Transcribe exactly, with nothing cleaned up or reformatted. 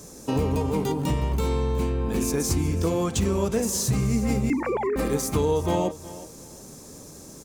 Necesito yo decir, eres todo